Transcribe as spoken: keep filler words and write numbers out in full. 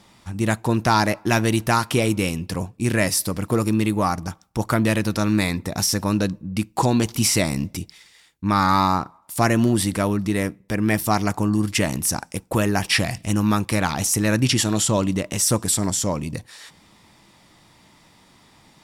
di raccontare la verità che hai dentro. Il resto, per quello che mi riguarda, può cambiare totalmente a seconda di come ti senti, ma fare musica vuol dire per me farla con l'urgenza, e quella c'è e non mancherà, e se le radici sono solide, e so che sono solide,